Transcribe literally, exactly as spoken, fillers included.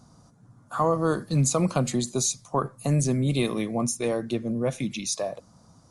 However, in some countries this support ends immediately once they are given refugee status.